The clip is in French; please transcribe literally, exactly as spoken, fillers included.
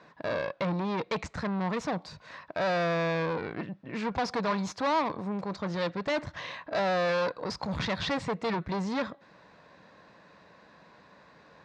euh, elle est extrêmement récente. Euh, je pense que dans l'histoire, vous me contredirez peut-être, euh, ce qu'on recherchait, c'était le plaisir